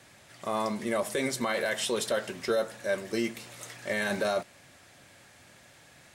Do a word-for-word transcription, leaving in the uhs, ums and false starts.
Um, you know, things might actually start to drip and leak, and uh,